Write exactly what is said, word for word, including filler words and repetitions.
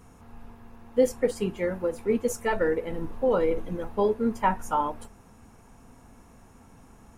This procedure was rediscovered and employed in the Holden Taxol.